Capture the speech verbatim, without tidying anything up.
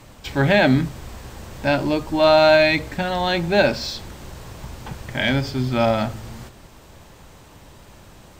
For him, that looked like kind of like this. Okay, this is uh